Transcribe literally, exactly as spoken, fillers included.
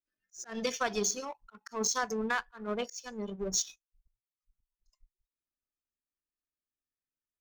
Sande falleció a causa de una anorexia nerviosa.